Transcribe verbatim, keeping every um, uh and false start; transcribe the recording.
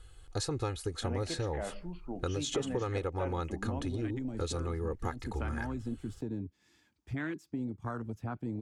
I sometimes think so myself, and that's just what I made up my mind to come to you, as I know you're a practical man. I'm always interested in parents being a part of what's happening